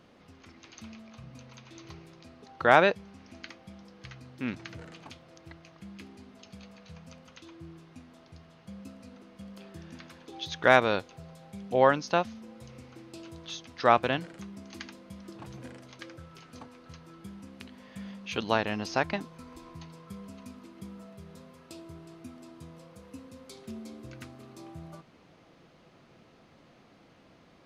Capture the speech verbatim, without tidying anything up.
Grab it? Hmm. Just grab a ore and stuff. Just drop it in. Should light in a second.